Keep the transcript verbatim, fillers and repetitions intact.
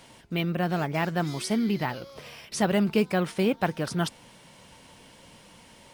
membre de la llar de mossèn Vidal. Sabrem què cal fer perquè els nostres